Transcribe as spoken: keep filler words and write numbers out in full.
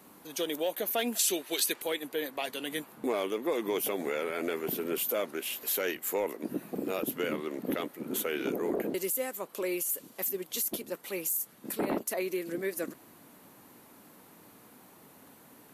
the Johnny Walker thing, so what's the point in bringing it back down again? Well, they've got to go somewhere, and if it's an established site for them, that's better than camping at the side of the road. They deserve a place. If they would just keep their place clean and tidy and remove their